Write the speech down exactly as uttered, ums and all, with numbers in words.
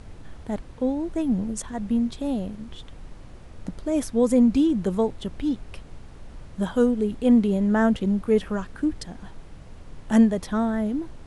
that all things had been changed. The place was indeed the Vulture Peak, the holy Indian mountain Gridhrakûta, and the time